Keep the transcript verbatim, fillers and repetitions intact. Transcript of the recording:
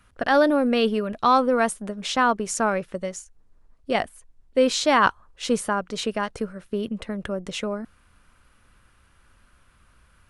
But Eleanor Mayhew and all the rest of them shall be sorry for this. Yes, they shall, she sobbed as she got to her feet and turned toward the shore.